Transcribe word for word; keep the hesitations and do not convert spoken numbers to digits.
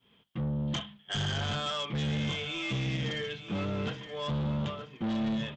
How many years must one man